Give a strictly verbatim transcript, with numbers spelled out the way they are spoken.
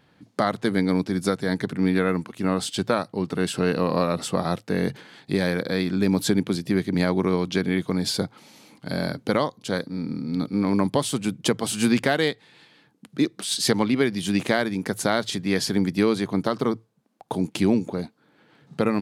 parte vengano utilizzati anche per migliorare un pochino la società, oltre alle sue, alla sua arte e alle emozioni positive che mi auguro generi con essa. Eh, però cioè, n- non posso, giu- cioè, posso giudicare, io, siamo liberi di giudicare, di incazzarci, di essere invidiosi e quant'altro con chiunque, però non,